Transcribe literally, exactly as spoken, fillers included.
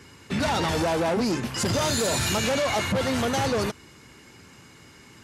Bigla ng Wawawi. Sa Guangzhou, maglaro at pwedeng manalo